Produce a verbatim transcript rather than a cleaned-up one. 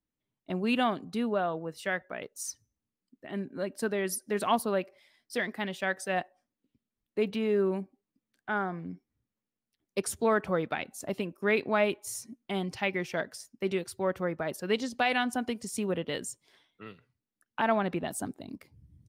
And we don't do well with shark bites. And like, so there's, there's also like certain kind of sharks that they do um, exploratory bites. I think great whites and tiger sharks, they do exploratory bites. So they just bite on something to see what it is. Mm. I don't want to be that something.